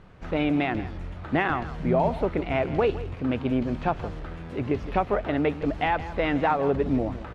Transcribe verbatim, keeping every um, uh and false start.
Same manner. Now, we also can add weight to make it even tougher. It gets tougher and it makes the ab stands out a little bit more.